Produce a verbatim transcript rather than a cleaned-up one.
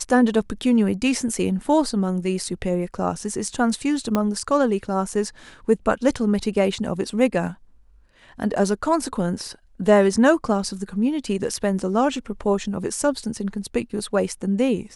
standard of pecuniary decency in force among these superior classes is transfused among the scholarly classes with but little mitigation of its rigour, and as a consequence there is no class of the community that spends a larger proportion of its substance in conspicuous waste than these.